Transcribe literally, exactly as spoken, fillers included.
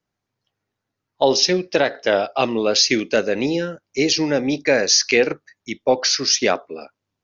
El seu tracte amb la ciutadania és una mica esquerp i poc sociable.